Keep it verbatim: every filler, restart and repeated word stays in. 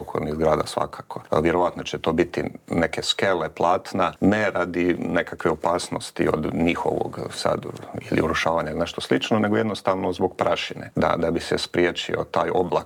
okolnih zgrada svakako. Vjerovatno će to biti neke skele platna, ne radi nekakve opasnosti od njihovog sad ili urušavanja ili nešto slično, nego jednostavno zbog prašine, da, da bi se spriječio taj oblak